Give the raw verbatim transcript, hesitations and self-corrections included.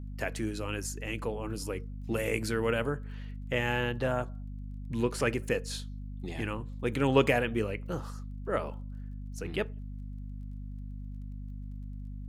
tattoos on his ankle, on his like legs or whatever, and uh, looks like it fits. Yeah. You know, like you don't look at it and be like, ugh, bro. It's like, mm. yep.